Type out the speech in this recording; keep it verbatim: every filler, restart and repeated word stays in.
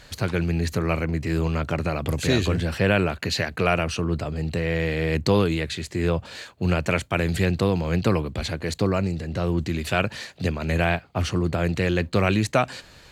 Hasta que el ministro le ha remitido una carta a la propia sí, consejera sí. en la que se aclara absolutamente todo y ha existido una transparencia en todo momento. Lo que pasa es que esto lo han intentado utilizar de manera absolutamente electoralista.